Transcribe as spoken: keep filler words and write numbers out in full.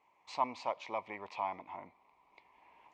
some such lovely retirement home.